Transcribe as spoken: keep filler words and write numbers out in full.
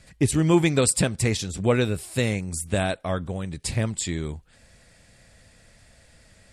It's removing those temptations. What are the things that are going to tempt you?